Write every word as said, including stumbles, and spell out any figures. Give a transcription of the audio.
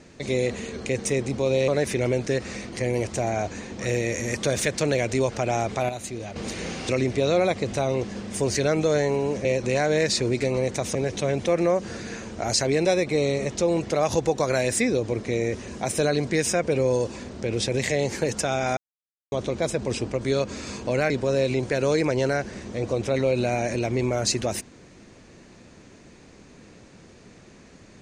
Que, que este tipo de zonas finalmente generen esta, eh, estos efectos negativos para, para la ciudad. Las limpiadoras, las que están funcionando en, eh, de aves, se ubiquen en, estas, en estos entornos, a sabiendas de que esto es un trabajo poco agradecido, porque hace la limpieza, pero, pero se rigen esta que hace por su propio horario y puede limpiar hoy y mañana encontrarlo en la, en la misma situación.